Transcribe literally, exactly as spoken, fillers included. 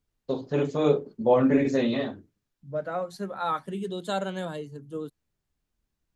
तो सिर्फ बाउंड्री से ही है। बताओ, सिर्फ आखिरी के दो चार रन है भाई, सिर्फ जो।